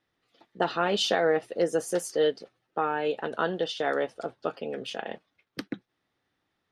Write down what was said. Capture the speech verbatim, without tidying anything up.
The High Sheriff is assisted by an Under Sheriff of Buckinghamshire.